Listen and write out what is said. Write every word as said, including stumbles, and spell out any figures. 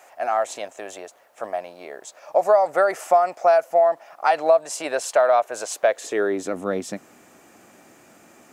an R C enthusiast for many years. Overall, very fun platform. I'd love to see this start off as a spec series of racing.